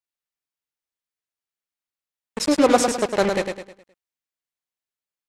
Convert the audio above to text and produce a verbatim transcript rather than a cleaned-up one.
Eso es lo más importante.